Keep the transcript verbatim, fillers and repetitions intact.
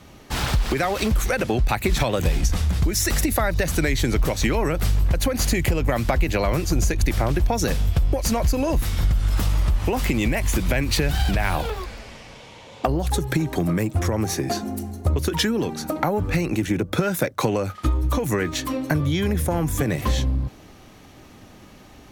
with our incredible package holidays. With sixty-five destinations across Europe, a twenty-two kilogram baggage allowance and sixty pounds deposit. What's not to love? Lock in your next adventure now. A lot of people make promises, but at Dulux, our paint gives you the perfect colour, coverage and uniform finish.